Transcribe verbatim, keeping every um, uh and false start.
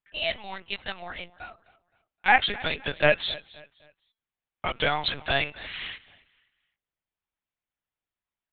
and more and give them more info. I actually think that that's a balancing thing.